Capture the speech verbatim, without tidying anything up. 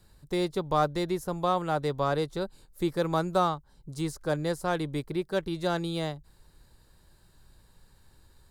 खपते च बाद्धे दी संभावना दे बारे च फिकरमंद आं, जिस कन्नै साढ़ी बिक्करी घटी जानी ऐ।